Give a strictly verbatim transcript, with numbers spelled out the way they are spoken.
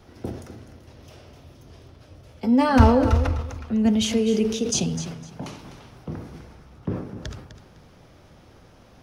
And now I'm going to show you the kitchen.